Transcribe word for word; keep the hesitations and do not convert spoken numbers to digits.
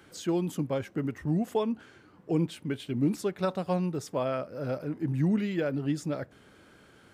Zum Beispiel mit Roofern und mit den Münsterkletterern. Das war äh, im Juli ja eine riesen Aktion.